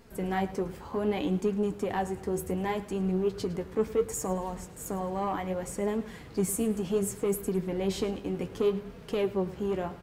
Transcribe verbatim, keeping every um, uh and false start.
The night of honor and dignity, as it was the night in which the Prophet sallallahu alaihi wasallam received his first revelation in the cave, cave of Hira.